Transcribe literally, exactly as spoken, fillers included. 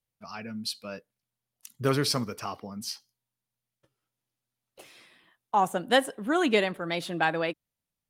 items, but those are some of the top ones. Awesome. That's really good information, by the way.